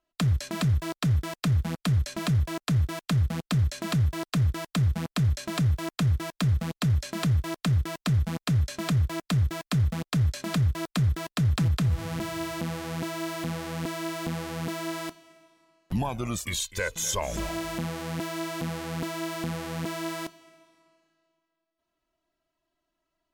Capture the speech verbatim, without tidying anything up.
Motherless is that song.